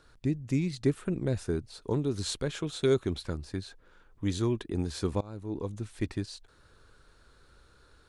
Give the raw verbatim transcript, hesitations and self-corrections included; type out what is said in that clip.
Did these different methods, under the special circumstances, result in the survival of the fittest?